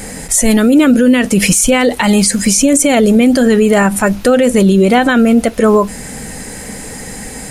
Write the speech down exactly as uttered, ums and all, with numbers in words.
Se denomina hambruna artificial a la insuficiencia de alimentos debida a factores deliberadamente provocados.